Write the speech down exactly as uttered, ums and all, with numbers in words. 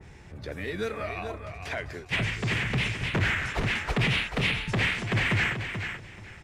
じゃねえだろったく。